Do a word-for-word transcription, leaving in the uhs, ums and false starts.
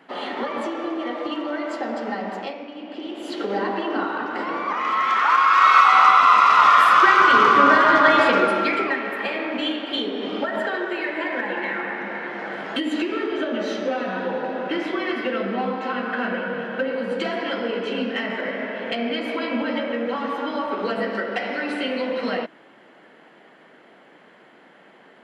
Let's see if we can get a few words from tonight's M V P, Scrappy Mock. Scrappy, congratulations! You're tonight's M V P. What's going through your head right now? This feeling is indescribable. This win has been a long time coming, but it was definitely a team effort. And this win wouldn't have been possible if it wasn't for every single play.